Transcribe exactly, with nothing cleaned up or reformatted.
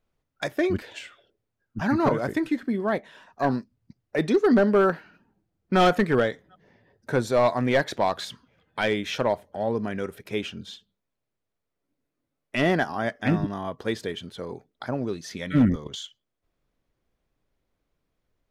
I think which, which I don't know. Perfect. I think you could be right. Um, I do remember. No, I think you're right. Because uh, on the Xbox, I shut off all of my notifications, and I and on uh, PlayStation, so I don't really see any mm. of those.